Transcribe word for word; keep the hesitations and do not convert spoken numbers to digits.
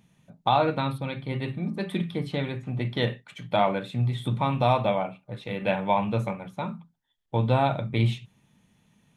Ağrı'dan sonraki hedefimiz de Türkiye çevresindeki küçük dağları. Şimdi Süphan Dağı da var şeyde Van'da sanırsam. O da beş